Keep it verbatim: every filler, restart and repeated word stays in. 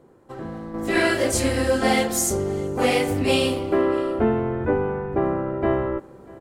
Through the tulips with me.